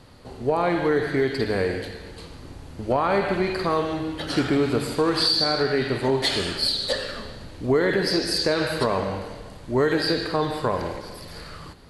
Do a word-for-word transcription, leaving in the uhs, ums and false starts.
why we're here today. Why do we come to do the first Saturday devotions? Where does it stem from? Where does it come from?